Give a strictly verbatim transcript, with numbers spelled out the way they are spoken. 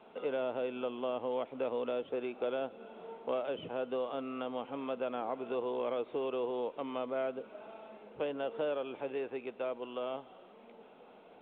إله إلا الله وحده لا شريك له وأشهد أن محمدا عبده ورسوله أما بعد فإن خير الحديث كتاب الله